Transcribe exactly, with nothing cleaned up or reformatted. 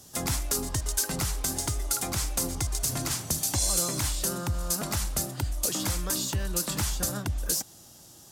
آرامشم، هاشم مشل و چشم